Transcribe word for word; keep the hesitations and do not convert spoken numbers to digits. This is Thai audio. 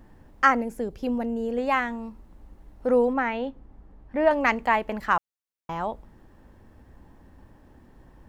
อ่านหนังสือพิมพ์วันนี้หรือยังรู้ไหมเรื่องนั้นกลายเป็นข่าวแล้ว